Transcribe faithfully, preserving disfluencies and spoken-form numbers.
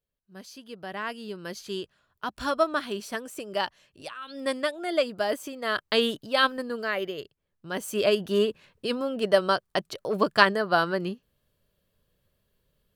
ꯃꯁꯤꯒꯤ ꯚꯔꯥꯒꯤ ꯌꯨꯝ ꯑꯁꯤ ꯑꯐꯕ ꯃꯍꯩꯁꯪꯁꯤꯡꯒ ꯌꯥꯝꯅ ꯅꯛꯅ ꯂꯩꯕ ꯑꯁꯤꯅ ꯑꯩ ꯌꯥꯝꯅ ꯅꯨꯡꯉꯥꯏꯔꯦ꯫ ꯃꯁꯤ ꯑꯩꯒꯤ ꯏꯃꯨꯡꯒꯤꯗꯃꯛ ꯑꯆꯧꯕ ꯀꯥꯟꯅꯕ ꯑꯃꯅꯤ꯫